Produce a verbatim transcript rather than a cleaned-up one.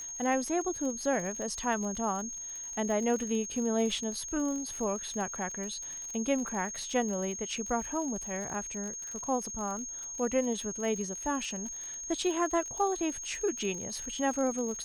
and I was able to observe, as time went on, and I noted the accumulation of spoons, forks, nutcrackers, and gimcracks generally that she brought home with her after her calls upon, or dinners with ladies of fashion, that she had that quality of true genius which never overlooks